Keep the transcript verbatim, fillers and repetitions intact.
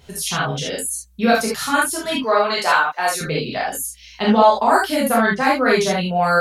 its challenges. You have to constantly grow and adapt as your baby does. And while our kids aren't diaper age anymore,